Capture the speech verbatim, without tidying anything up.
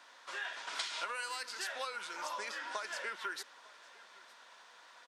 Everybody likes explosions. These light tubes are